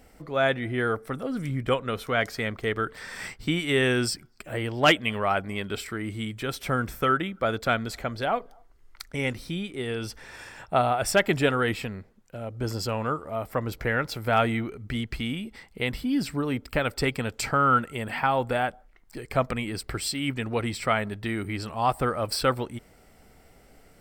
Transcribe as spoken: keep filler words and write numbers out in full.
Glad you're here. For those of you who don't know Swag Sam Kabert, he is a lightning rod in the industry. He just turned thirty by the time this comes out, and he is uh, a second-generation Uh, business owner uh, from his parents, Value B P, and he's really kind of taken a turn in how that company is perceived and what he's trying to do. He's an author of several e-